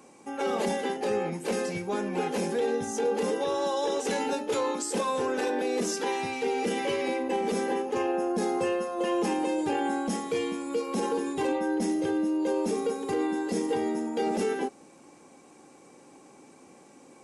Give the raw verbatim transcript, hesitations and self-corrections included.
Now room fifty-one with invisible walls and the ghosts won't let me sleep.